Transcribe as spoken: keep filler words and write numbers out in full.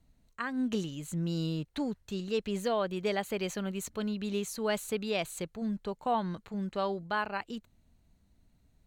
Anglismi. Tutti gli episodi della serie sono disponibili su sbs punto com punto a u barra it